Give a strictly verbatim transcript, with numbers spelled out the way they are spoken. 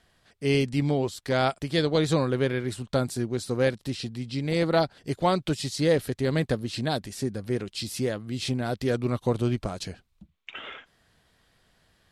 e di Mosca. Ti chiedo quali sono le vere risultanze di questo vertice di Ginevra e quanto ci si è effettivamente avvicinati, se davvero ci si è avvicinati ad un accordo di pace.